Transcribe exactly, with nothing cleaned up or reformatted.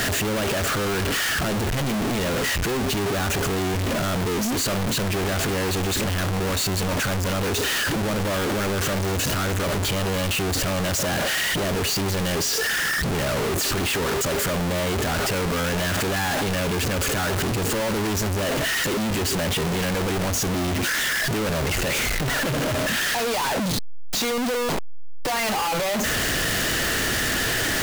I feel like I've heard, uh, depending, you know, very geographically um, based, some some geographic areas are just going to have more seasonal trends than others. One of our one of our friends is a photographer up in Canada, and she was telling us that, yeah, their season is, you know, it's pretty short. It's like from May to October, and after that, you know, there's no photography, because for all the reasons that, that you just mentioned, you know, nobody wants to be doing anything. Oh yeah, June, July, and August